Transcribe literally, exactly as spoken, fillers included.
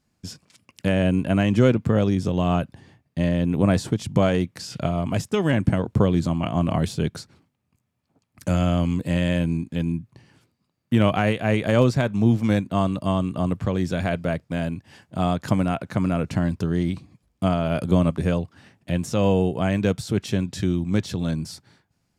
and and I enjoyed the Pirellis a lot. And when I switched bikes, um, I still ran Pirellis on my on the R six. Um, and and you know, I, I, I always had movement on on on the Pirellis I had back then, uh, coming out coming out of turn three, uh, going up the hill. And so I ended up switching to Michelin's.